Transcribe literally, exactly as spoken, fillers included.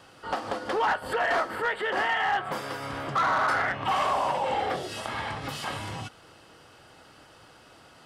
Let's see your freaking hands! R O